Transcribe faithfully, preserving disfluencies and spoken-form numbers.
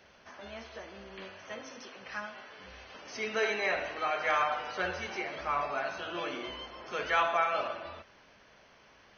明年顺利，身体健康。新的一年，祝大家身体健康，万事如意，阖家欢乐。